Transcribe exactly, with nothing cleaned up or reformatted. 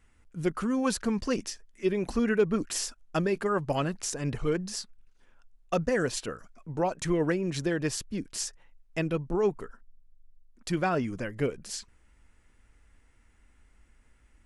The crew was complete. It included a boots, a maker of bonnets and hoods, a barrister brought to arrange their disputes, and a broker to value their goods.